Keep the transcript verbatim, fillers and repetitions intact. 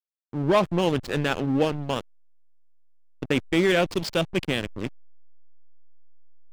rough moments in that one month. But they figured out some stuff mechanically.